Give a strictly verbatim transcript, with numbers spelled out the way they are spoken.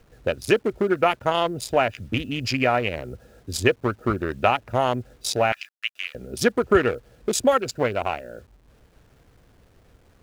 That's ZipRecruiter.com slash B-E-G-I-N. ZipRecruiter.com slash begin. ZipRecruiter, the smartest way to hire.